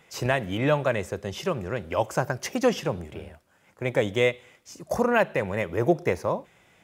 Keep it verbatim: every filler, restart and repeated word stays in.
지난 일 년간에 있었던 실업률은 역사상 최저 실업률이에요. 그러니까 이게 코로나 때문에 왜곡돼서